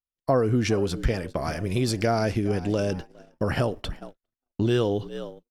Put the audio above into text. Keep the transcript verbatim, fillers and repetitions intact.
Araujo was a panic buy. I mean, he's a guy who had led or helped Lille